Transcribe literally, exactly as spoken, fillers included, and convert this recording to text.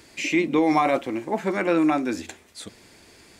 și două maratone. O femeie de un an de zile.